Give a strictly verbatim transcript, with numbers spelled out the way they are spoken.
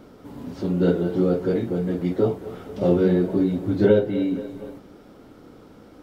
સુંદર રજૂઆત કરી બંને ગીતો. હવે કોઈ ગુજરાતી